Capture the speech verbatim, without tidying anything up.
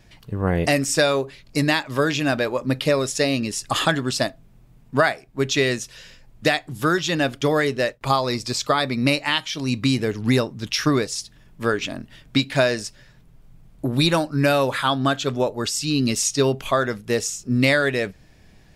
Right. And so in that version of it, what Michaela's saying is one hundred percent right, which is that version of Dory that Polly's describing may actually be the real, the truest version, because we don't know how much of what we're seeing is still part of this narrative.